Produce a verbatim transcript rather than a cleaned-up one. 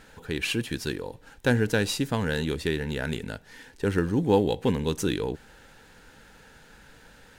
可以失去自由。但是在西方人有些人眼里呢，就是如果我不能够自由，